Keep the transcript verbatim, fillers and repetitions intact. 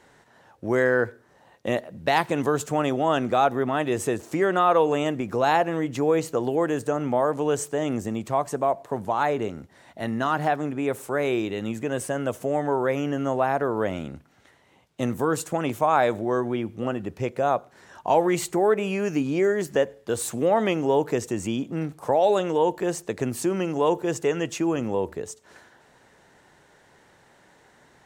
where back in verse twenty-one, God reminded us, it says, "Fear not, O land, be glad and rejoice. The Lord has done marvelous things." And he talks about providing and not having to be afraid. And he's going to send the former rain and the latter rain. In verse twenty-five, where we wanted to pick up, "I'll restore to you the years that the swarming locust has eaten, crawling locust, the consuming locust, and the chewing locust."